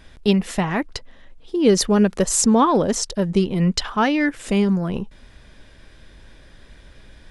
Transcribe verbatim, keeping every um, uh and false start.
In fact, he is one of the smallest of the entire family.